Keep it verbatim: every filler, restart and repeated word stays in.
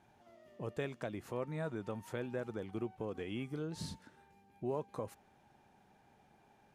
Hotel California de Don Felder del grupo The Eagles, Walk of